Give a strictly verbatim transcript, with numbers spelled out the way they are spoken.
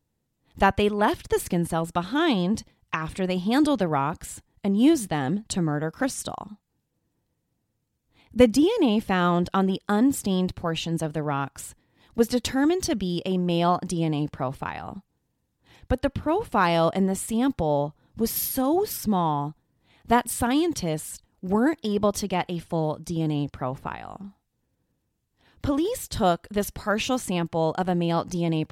that they left the skin cells behind after they handled the rocks and used them to murder Crystal. The D N A found on the unstained portions of the rocks was determined to be a male D N A profile. But the profile in the sample was so small that scientists weren't able to get a full D N A profile. Police took this partial sample of a male D N A